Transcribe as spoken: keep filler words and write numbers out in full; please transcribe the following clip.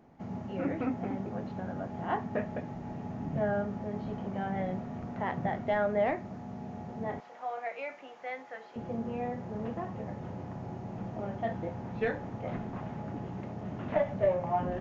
ears, and which none of us have. Um, then she can go ahead and pat that down there. And that should hold her earpiece in so she can hear when we talk to her. Want to test it? Sure. Okay. Testing one.